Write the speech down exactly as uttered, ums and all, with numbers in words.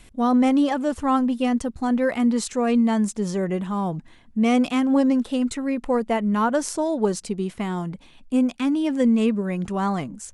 While many of the throng began to plunder and destroy Nun's deserted home, men and women came to report that not a soul was to be found in any of the neighboring dwellings.